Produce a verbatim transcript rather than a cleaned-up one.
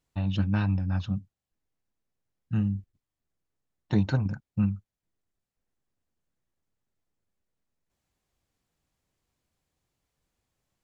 哎软烂的那种。嗯，对，炖的。嗯